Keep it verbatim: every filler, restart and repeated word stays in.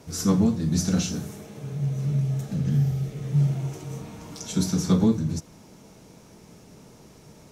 Свободы и бесстрашие. Чувство свободы, бесстрашие.